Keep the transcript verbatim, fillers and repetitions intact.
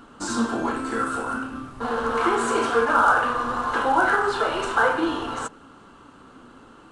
simple way to care for it. This is Bernard, the boy who was raised by bees.